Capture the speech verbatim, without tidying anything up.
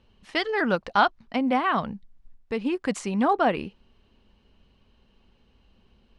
Fiddler looked up and down, but he could see nobody.